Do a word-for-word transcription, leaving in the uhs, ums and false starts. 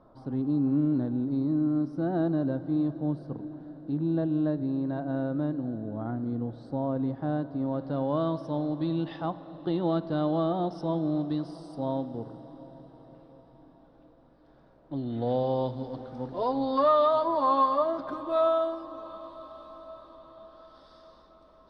إن الإنسان لفي خسر إلا الذين آمنوا وعملوا الصالحات وتواصوا بالحق وتواصوا بالصبر. الله أكبر الله أكبر.